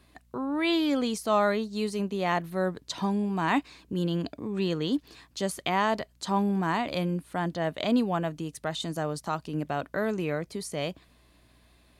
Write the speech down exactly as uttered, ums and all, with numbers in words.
really sorry using the adverb 정말, meaning really. Just add 정말 in front of any one of the expressions I was talking about earlier to say